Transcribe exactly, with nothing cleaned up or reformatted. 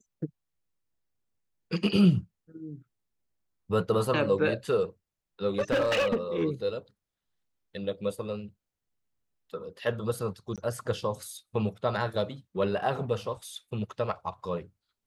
فانت مثلا لو طب جيت لو جيت انا ايه؟ قلت لك انك مثلا تحب مثلا تكون اذكى شخص في مجتمع غبي ولا اغبى شخص في مجتمع عبقري؟